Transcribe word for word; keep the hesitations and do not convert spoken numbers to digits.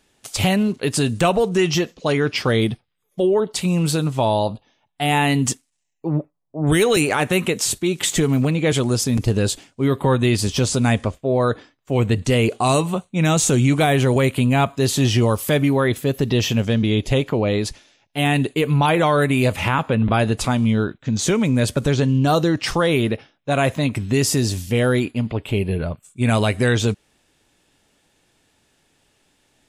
ten, it's a double-digit player trade, four teams involved, and really, I think it speaks to, I mean, when you guys are listening to this, we record these, it's just the night before for the day of, you know, so you guys are waking up. This is your February fifth edition of N B A Takeaways, and it might already have happened by the time you're consuming this, but there's another trade that I think this is very implicated of. You know, like there's a